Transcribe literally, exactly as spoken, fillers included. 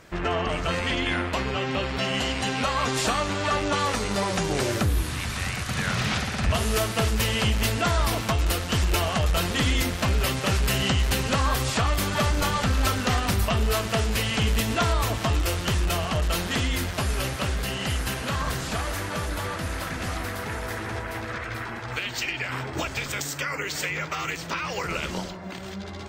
Vegeta, what does the scouter say about his power level?